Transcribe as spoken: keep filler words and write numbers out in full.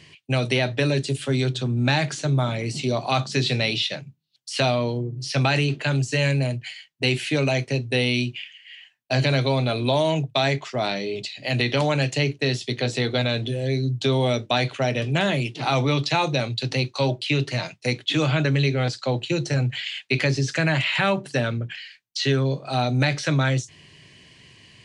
you know, the ability for you to maximize your oxygenation. So somebody comes in and they feel like that they are going to go on a long bike ride and they don't want to take this because they're going to do a bike ride at night. I will tell them to take C O Q ten, take two hundred milligrams C O Q ten, because it's going to help them to uh, maximize